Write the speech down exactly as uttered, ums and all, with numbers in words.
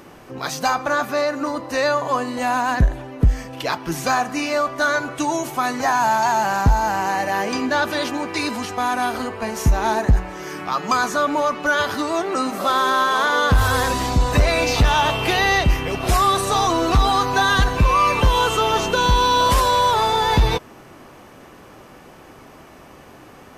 Mas dá pra ver no teu olhar que apesar de eu tanto falhar, ainda vês motivos para repensar. Há mais amor para relevar. Deixa que eu posso lutar por nós os dois.